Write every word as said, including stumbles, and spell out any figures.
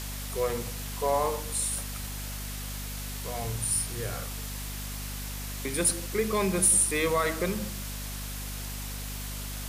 going cogs forms here. You just click on this save icon